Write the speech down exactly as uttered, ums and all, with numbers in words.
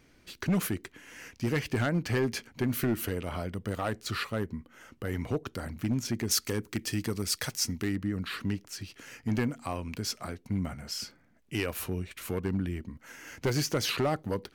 Knuffig. Die rechte Hand hält den Füllfederhalter bereit zu schreiben. Bei ihm hockt ein winziges, gelb getigertes Katzenbaby und schmiegt sich in den Arm des alten Mannes. Ehrfurcht vor dem Leben. Das ist das Schlagwort,